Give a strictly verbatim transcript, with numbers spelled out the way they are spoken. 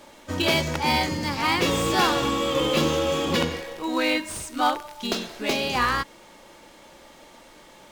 Skip and handsome with smoky gray eyes.